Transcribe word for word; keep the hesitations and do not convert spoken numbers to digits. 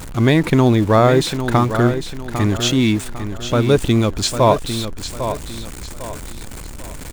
A man can only rise, can only conquer, rise, and achieve, and achieve by lifting up his thoughts.